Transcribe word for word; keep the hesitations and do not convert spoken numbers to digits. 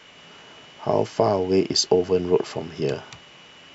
how far away is Owen Road from here